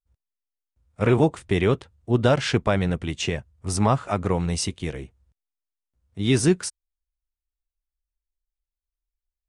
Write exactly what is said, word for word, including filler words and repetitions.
Рывок вперед, удар шипами на плече, взмах огромной секирой. Язык